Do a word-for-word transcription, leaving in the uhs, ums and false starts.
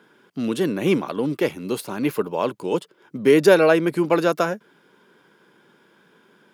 مجھے نہیں معلوم کہ ہندوستانی فٹ بال کوچ بیجا لڑائی میں کیوں پڑ جاتا ہے۔